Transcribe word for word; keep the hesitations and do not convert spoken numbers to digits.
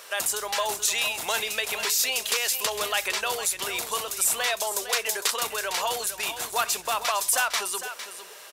Out to them O Gs, money making machine, cash flowing like a nosebleed. Pull up the slab on the way to the club where them hoes be. Watch them bop off top cause of